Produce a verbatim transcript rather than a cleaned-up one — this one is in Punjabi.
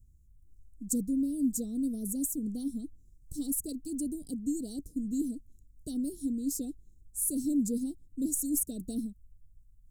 ਜਦੋਂ ਮੈਂ ਅਣਜਾਣ ਆਵਾਜ਼ਾਂ ਸੁਣਦਾ ਹਾਂ, ਖਾਸ ਕਰਕੇ ਜਦੋਂ ਅੱਧੀ ਰਾਤ ਹੁੰਦੀ ਹੈ, ਤਾਂ ਮੈਂ ਹਮੇਸ਼ਾ ਸਹਿਮ ਜਿਹਾ ਮਹਿਸੂਸ ਕਰਦਾ ਹਾਂ।